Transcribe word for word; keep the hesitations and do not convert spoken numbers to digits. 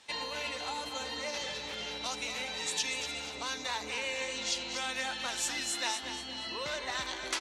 On the age, brother, my sister.